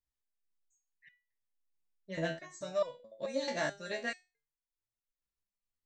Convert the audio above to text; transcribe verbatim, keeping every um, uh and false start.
いや、なんかその親がどれだけ